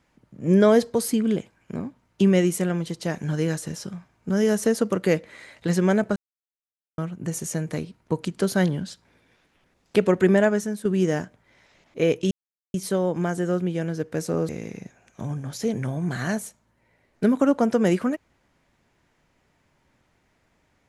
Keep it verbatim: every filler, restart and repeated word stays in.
No es posible, ¿no? Y me dice la muchacha, no digas eso, no digas eso porque la semana pasada un señor de sesenta y poquitos años que por primera vez en su vida eh, hizo más de dos millones de pesos, eh, o no sé, no más. No me acuerdo cuánto me dijo. Una...